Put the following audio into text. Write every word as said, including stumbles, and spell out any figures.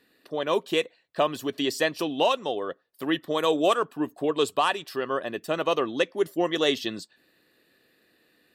point oh kit comes with the Essential Lawnmower three point oh waterproof cordless body trimmer and a ton of other liquid formulations.